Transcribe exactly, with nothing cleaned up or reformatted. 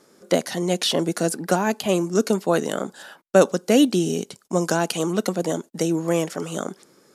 that connection because God came looking for them. But what they did when God came looking for them, they ran from him.